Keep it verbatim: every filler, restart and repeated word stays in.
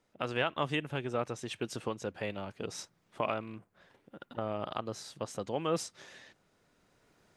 Also wir hatten auf jeden Fall gesagt, dass die Spitze für uns der Pain Arc ist. Vor allem äh, alles, was da drum ist.